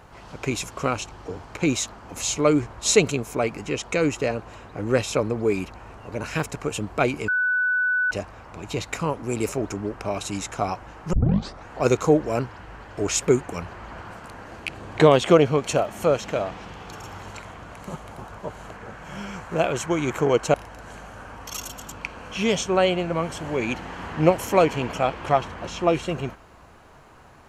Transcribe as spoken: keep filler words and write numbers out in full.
a piece of crust or a piece of slow sinking flake that just goes down and rests on the weed. I'm going to have to put some bait in, but I just can't really afford to walk past these carp. Either caught one or spook one. Guys, got him hooked up, first carp. That was what you call a tub. Just laying in amongst the weed, not floating crust, a slow sinking.